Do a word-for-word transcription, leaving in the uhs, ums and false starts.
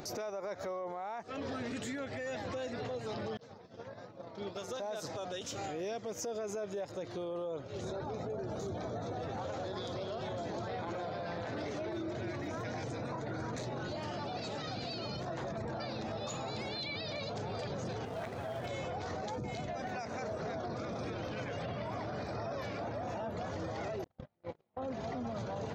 ستا دغه کوم ویډیو کې خدای دې پزم تو غضب اخته دی یا په څه غضب دې اخته کور